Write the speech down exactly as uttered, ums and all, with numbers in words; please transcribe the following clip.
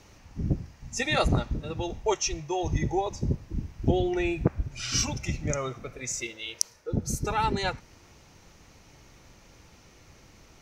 Серьезно, это был очень долгий год, полный жутких мировых потрясений. Страны от